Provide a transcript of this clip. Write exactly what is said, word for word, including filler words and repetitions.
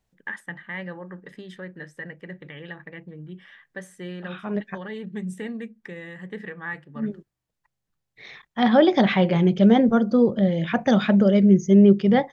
احسن حاجه برضه بيبقى فيه شويه نفسنا كده في العيله وحاجات من دي. بس لو صح، في عندك حد حق. قريب من سنك آه، هتفرق معاكي برضه. مم. انا هقول لك على حاجه، انا كمان برضو آه، حتى لو حد قريب من سني وكده،